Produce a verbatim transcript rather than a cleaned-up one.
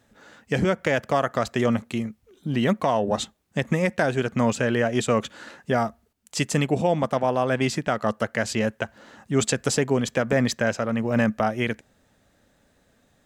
Ja hyökkäjät karkaa sitten jonnekin liian kauas. Että ne etäisyydet nousee liian isoiksi ja sitten se niinku homma tavallaan levii sitä kautta käsiä, että just se, että Seguinista ja Bennistä ei saada niinku enempää irti.